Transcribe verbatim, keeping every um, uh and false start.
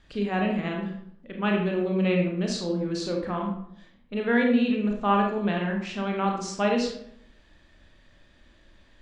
key had in hand. It might have been illuminating a missile, he was so calm, in a very neat and methodical manner, showing not the slightest